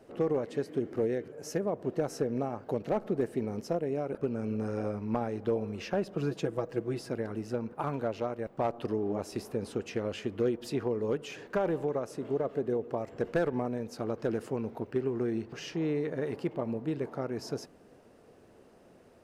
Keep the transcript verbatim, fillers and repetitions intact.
Autorul acestui proiect se va putea semna contractul de finanțare, iar până în mai două mii șaisprezece va trebui să realizăm angajarea patru asistenți sociali și doi psihologi, care vor asigura pe de o parte permanența la telefonul copilului și echipa mobile care să se